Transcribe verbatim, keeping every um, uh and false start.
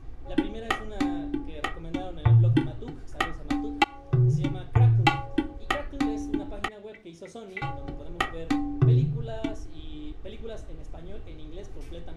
La primera es una que recomendaron en el blog de Matuk, saludos a Matuk, que se llama Crackle. Y Crackle es una página web que hizo Sony, donde podemos ver películas y películas en español, en inglés completamente.